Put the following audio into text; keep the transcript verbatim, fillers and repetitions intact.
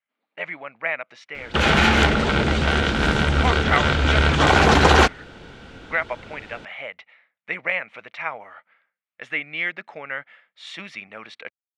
Everyone ran up the stairs. Clock tower just across. Grandpa pointed up ahead. They ran for the tower. As they neared the corner, Susie noticed a